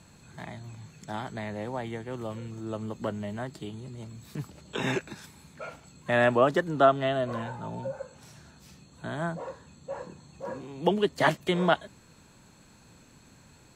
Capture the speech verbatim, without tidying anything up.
Đó, nè để quay vô cái lùm, lùm lục bình này nói chuyện với anh em. Nè, nè bữa chết tôm nghe này nè. Đó. Búng cái chạch cái mặt